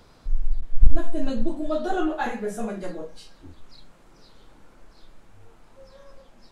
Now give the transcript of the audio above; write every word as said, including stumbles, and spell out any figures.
ndaxte nag bëgguma dara lu arrivé sama njaboot ci